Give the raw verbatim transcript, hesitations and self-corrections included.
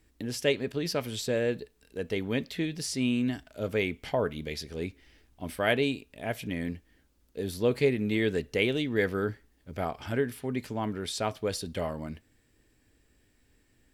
In a statement, police officers said that they went to the scene of a party, basically, on Friday afternoon. It was located near the Daly River, about one hundred forty kilometers southwest of Darwin.